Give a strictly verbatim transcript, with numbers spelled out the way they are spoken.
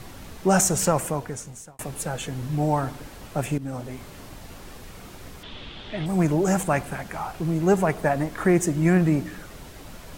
Less of self-focus and self-obsession, more of humility. And when we live like that, God, when we live like that, and it creates a unity